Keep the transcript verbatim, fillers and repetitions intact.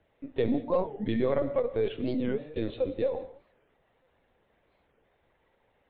Temuco vivió gran parte de su niñez en Santiago.